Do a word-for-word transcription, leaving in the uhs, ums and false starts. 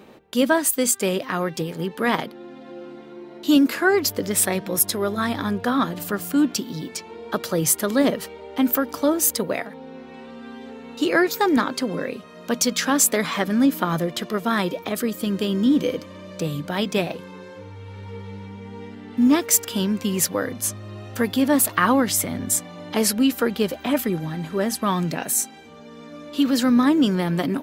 "Give us this day our daily bread." He encouraged the disciples to rely on God for food to eat, a place to live, and for clothes to wear. He urged them not to worry, but to trust their Heavenly Father to provide everything they needed day by day. Next came these words, "Forgive us our sins, as we forgive everyone who has wronged us." He was reminding them that in